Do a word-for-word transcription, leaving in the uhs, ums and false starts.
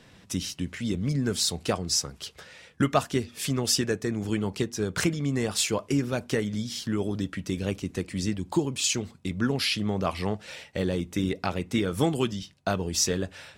depuis mille neuf cent quarante-cinq. Le parquet financier d'Athènes ouvre une enquête préliminaire sur Eva Kaili. L'eurodéputée grecque est accusée de corruption et blanchiment d'argent. Elle a été arrêtée vendredi à Bruxelles.